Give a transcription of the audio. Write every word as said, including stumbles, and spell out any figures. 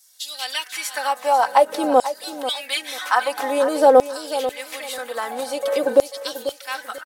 L'artiste rappeur Hakim Tombé. Avec lui, nous allons, nous allons l'évolution de la musique urbaine.